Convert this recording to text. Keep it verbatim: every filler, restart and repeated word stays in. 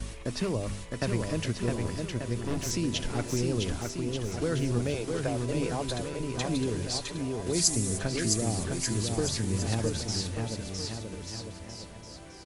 Attila, having entered the besieged Aquileia, where he remained without any obstacle two years, wasting the country round, dispersing the inhabitants.